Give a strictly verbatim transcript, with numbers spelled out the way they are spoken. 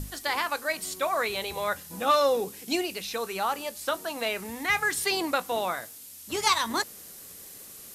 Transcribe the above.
to have a great story anymore. No, you need to show the audience something they've never seen before. You got a monkey.